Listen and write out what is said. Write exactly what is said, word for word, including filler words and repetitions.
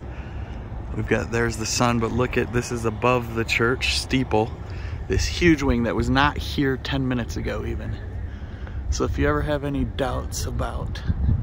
We've got, there's the sun, but look at, this is above the church steeple. This huge wing that was not here ten minutes ago even. So if you ever have any doubts about